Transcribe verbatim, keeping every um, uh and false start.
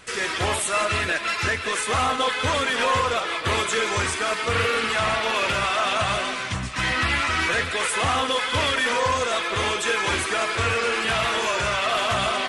Posavine, preko slavnog koridora, dođe vojska Prnjavora. Preko slavnog koridora, prođe vojska Prnjavora.